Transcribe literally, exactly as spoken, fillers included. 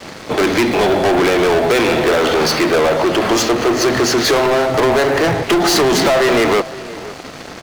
Предвид много по-големи обеми граждански дела, които постъпват за касационна проверка, тук са оставени в